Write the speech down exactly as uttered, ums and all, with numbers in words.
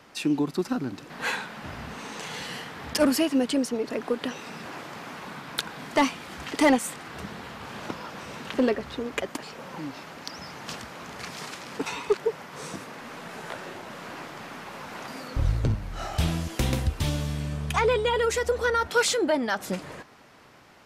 ሽንጎርቶታል እንዴ ጥሩ ሴት መቼም ስሜቷ አይጎዳም ታይ ተነስ ፍለጋችን ይቀጥል ቀለል ያለ ውሸት እንኳን አትዋሽም በእናት